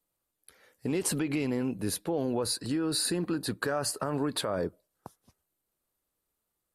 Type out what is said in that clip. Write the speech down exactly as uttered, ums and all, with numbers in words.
In its beginning, the spoon was used simply to cast and retrieve.